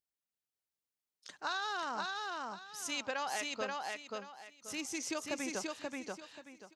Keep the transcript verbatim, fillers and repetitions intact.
Ah! Ah! Sì, però Sì, ecco però sì, ecco. però ecco. Sì, sì, sì, ho Sì, sì, capito. sì, ho capito.